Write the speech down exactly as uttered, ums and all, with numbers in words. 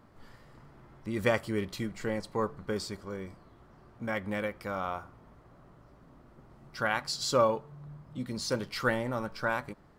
the evacuated tube transport, but basically magnetic uh, tracks. So you can send a train on the track